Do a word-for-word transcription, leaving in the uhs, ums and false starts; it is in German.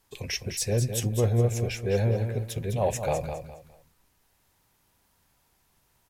und speziellen Zubehör für Schwerhörige zu den Aufgaben.